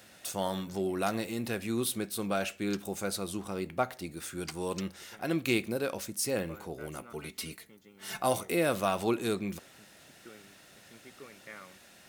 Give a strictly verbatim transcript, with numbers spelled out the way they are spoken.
Form, wo lange Interviews mit zum Beispiel Professor Sucharit Bhakdi geführt wurden, einem Gegner der offiziellen Corona-Politik. Auch er war wohl irgendwann